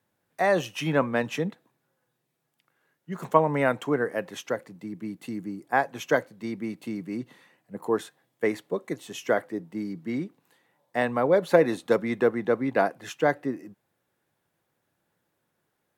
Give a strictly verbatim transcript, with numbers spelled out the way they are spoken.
As Gina mentioned, you can follow me on Twitter at DistractedDBTV, at DistractedDBTV, and of course, Facebook, it's DistractedDB, and my website is w w w dot distracted